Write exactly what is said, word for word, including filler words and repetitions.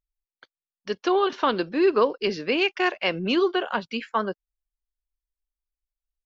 De toan fan de bugel is weaker en milder as dy fan de tún.